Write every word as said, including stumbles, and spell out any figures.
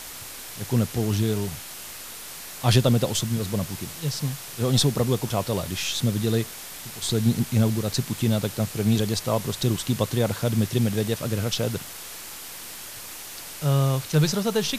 jako nepoložil a že tam je ta osobní vazba na Putina. Jasně. Že oni jsou opravdu jako přátelé. Když jsme viděli tu poslední inauguraci Putina, tak tam v první řadě stál prostě ruský patriarcha Dmitrij Medveděv a Gerhard Schröder. Uh, chtěl bych se dostat ještě